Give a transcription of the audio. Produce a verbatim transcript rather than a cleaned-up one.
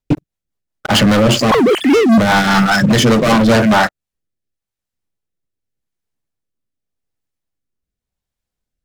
عشان ما يبقاش صعب ما الدش ده طبعا ظاهر معاك.